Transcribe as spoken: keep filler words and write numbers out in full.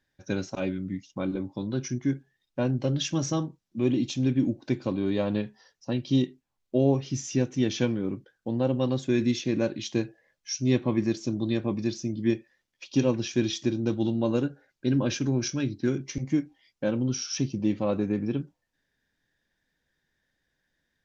karaktere sahibim büyük ihtimalle bu konuda. Çünkü ben danışmasam böyle içimde bir ukde kalıyor. Yani sanki o hissiyatı yaşamıyorum. Onların bana söylediği şeyler işte şunu yapabilirsin, bunu yapabilirsin gibi fikir alışverişlerinde bulunmaları benim aşırı hoşuma gidiyor. Çünkü yani bunu şu şekilde ifade edebilirim.